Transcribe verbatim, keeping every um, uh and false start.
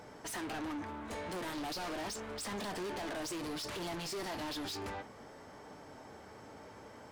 A Sant Ramon. Durant les obres s'han reduït els residus i l'emissió de gasos.